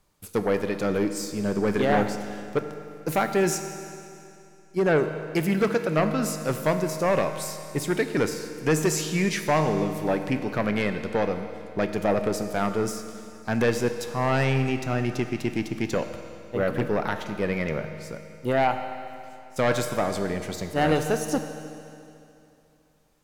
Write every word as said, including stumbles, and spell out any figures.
the way that it dilutes, you know, the way that yeah. it works. But the fact is, you know, if you look at the numbers of funded startups, it's ridiculous. There's this huge funnel of like people coming in at the bottom, like developers and founders, and there's a tiny, tiny tippy, tippy, tippy top where okay. people are actually getting anywhere. So yeah. So I just thought that was a really interesting thing. That is, that's a